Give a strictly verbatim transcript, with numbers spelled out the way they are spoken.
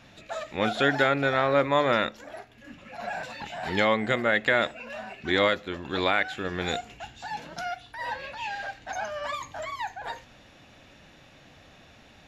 Once they're done, then I'll let Mom out. Y'all can come back out. But y'all have to relax for a minute.